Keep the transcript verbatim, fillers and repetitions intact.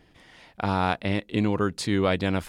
uh, in order to identify